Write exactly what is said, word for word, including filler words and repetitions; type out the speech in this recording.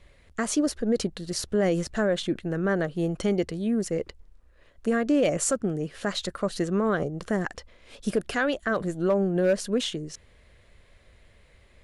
as he was permitted to display his parachute in the manner he intended to use it. The idea suddenly flashed across his mind that he could carry out his long-nursed wishes.